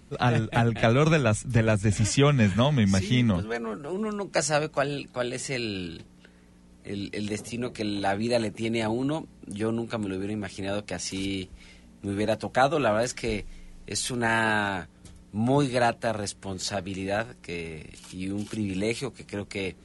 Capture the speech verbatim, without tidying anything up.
al, al calor de las de las decisiones, ¿no? Me imagino. Sí, pues bueno, uno nunca sabe cuál cuál es el, el el destino que la vida le tiene a uno. Yo nunca me lo hubiera imaginado que así me hubiera tocado. La verdad es que es una muy grata responsabilidad que y un privilegio que creo que